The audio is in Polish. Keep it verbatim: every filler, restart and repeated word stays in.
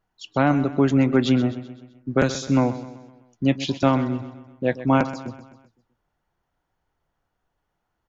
Spałem do późnej godziny, bez snu, nieprzytomny, jak martwy.